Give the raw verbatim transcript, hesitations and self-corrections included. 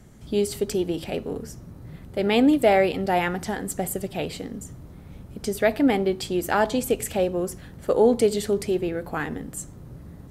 used for T V cables. They mainly vary in diameter and specifications. It is recommended to use R G six cables for all digital T V requirements.